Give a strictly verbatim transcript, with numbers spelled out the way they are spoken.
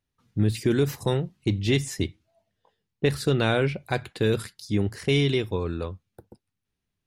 Monsieur Lefranc et Jessé, personnages, acteurs qui ont créé les rôles.